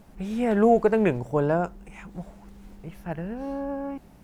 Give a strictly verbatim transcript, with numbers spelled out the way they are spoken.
เฮียลูกก็ตั้งหนึ่งคนแล้วไอ้สัตว์เอ้ย